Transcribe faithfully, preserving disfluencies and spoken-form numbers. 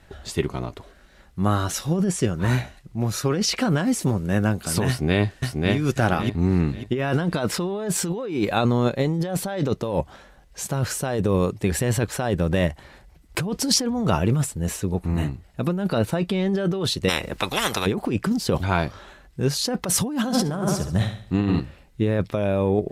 してるかなと。まあそうですよね、はい、もうそれしかないですもんね。なんかね、そうですね、言うたら、うん、いやなんかそれすごいあの演者サイドとスタッフサイドっていう制作サイドで共通してるもんがありますね、すごくね、うん、やっぱなんか最近演者同士でやっぱご飯とかよく行くんですよ、はい、そしたらやっぱそういう話なんですよね、うん、いややっぱり